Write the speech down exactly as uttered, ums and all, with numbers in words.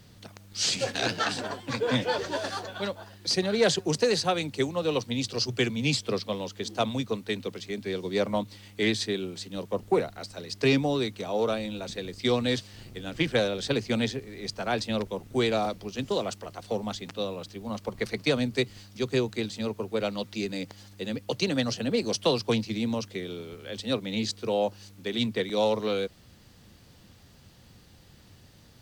Sí. Bueno, señorías, ustedes saben que uno de los ministros, superministros con los que está muy contento el presidente del gobierno es el señor Corcuera, hasta el extremo de que ahora en las elecciones, en la víspera de las elecciones, estará el señor Corcuera pues en todas las plataformas y en todas las tribunas, porque efectivamente yo creo que el señor Corcuera no tiene, o tiene menos enemigos. Todos coincidimos que el, el señor ministro del Interior...